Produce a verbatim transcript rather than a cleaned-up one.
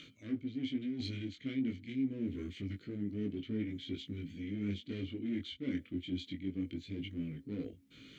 Our position is that it's kind of game over for the current global trading system if the U S does what we expect, which is to give up its hegemonic role.